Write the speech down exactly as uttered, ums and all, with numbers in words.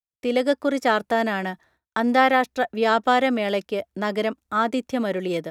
തിലകക്കുറി ചാർത്താനാണ് അന്താരാഷ്ട്ര വ്യാപാര മേളയ്ക്ക് നഗരം ആതിഥ്യമരുളിയത്